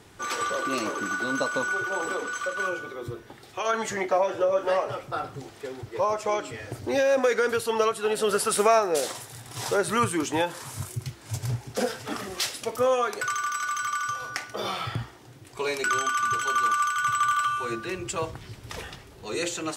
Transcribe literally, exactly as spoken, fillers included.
Pięknie wygląda to. Chodź Misiunika, chodź, no chodź, no chodź. Chodź, chodź. Nie, moje gołębie są na locie, to nie są zestresowane. To jest luz już, nie? Spokojnie. Kolejne gołąbki dochodzą pojedynczo. O, jeszcze na